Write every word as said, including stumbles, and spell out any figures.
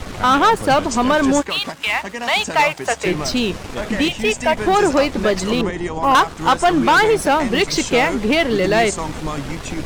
अहाँ सब हमर मुँह के नहीं काट सकै छी। डीसी कठोर होइत बजली आ अपन बाहि सँ वृक्ष के घेर लेलथि।